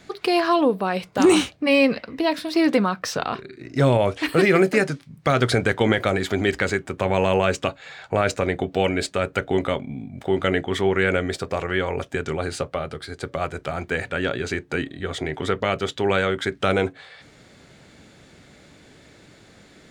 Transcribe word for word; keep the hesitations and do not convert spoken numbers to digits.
Putki ei halua vaihtaa, niin, niin pitääkö sun silti maksaa? Joo, no siinä on ne tietyt päätöksentekomekanismit, mitkä sitten tavallaan laista, laista niin kuin ponnistaa, että kuinka, kuinka niin kuin suuri enemmistö tarvitsee olla tietynlaisissa päätöksissä, että se päätetään tehdä. Ja, ja sitten jos niin kuin se päätös tulee ja yksittäinen